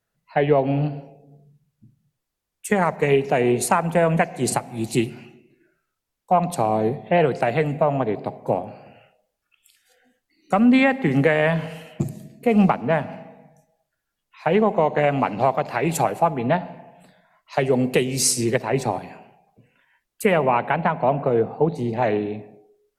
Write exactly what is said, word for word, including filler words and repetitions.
係用出埃及記第三章一至十二節。剛才 L 弟兄幫我哋讀過。咁呢一段嘅經文咧，喺嗰個嘅文學嘅題材方面咧，係用記事嘅題材，即係話簡單講句，好似係